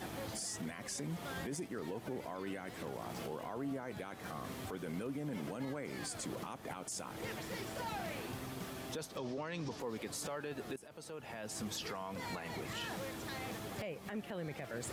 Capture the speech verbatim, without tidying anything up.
Snacksing? Visit your local R E I co-op or R E I dot com for the million and one ways to opt outside. Just a warning before we get started, this episode has some strong language. Hey, I'm Kelly McEvers.